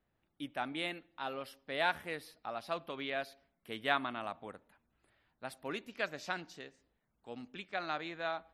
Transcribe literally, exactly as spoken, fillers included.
y también a los peajes a las autovías que llaman a la puerta. Las políticas de Sánchez complican la vida